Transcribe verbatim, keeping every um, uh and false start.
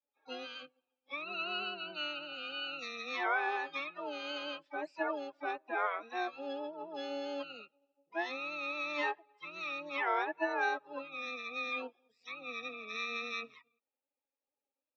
عامل فسوف تعلمون من يأتيه عذاب يخزيه